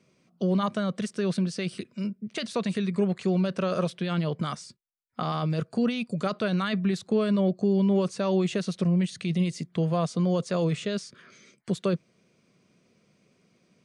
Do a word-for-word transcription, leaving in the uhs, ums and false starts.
Луната е на триста и осемдесет хиляди, четиристотин хиляди грубо километра разстояние от нас. А Меркурий, когато е най-близко, е на около нула цяло и шест астрономически единици. Това са нула цяло и шест по сто